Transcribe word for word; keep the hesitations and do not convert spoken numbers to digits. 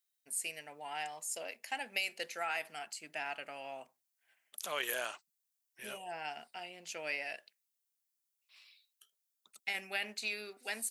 seen in a while. So it kind of made the drive not too bad at all. Oh, yeah. Yep. Yeah, I enjoy it. And when do you, when's